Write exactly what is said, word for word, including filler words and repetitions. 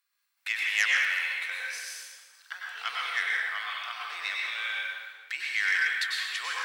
give me everything, because I'm, I'm here. I'm, I'm a lady. I'm going to be here to enjoy it.